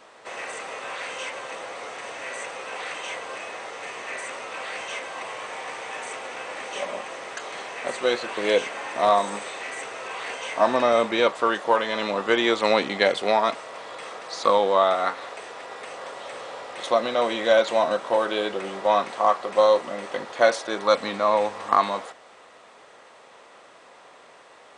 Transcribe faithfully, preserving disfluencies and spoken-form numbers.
That's basically it. Um, I'm gonna be up for recording any more videos on what you guys want. So uh, just let me know what you guys want recorded or you want talked about, anything tested. Let me know. I'm up.